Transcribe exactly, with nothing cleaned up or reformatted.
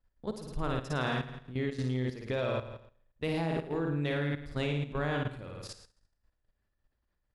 Once upon a time, years and years ago, they had ordinary plain brown coats.